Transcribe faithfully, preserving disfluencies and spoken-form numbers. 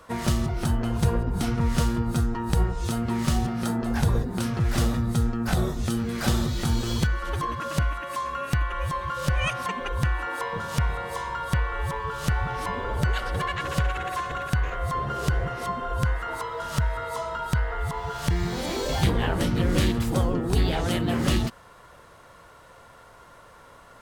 You are in the raid for, we are in the raid.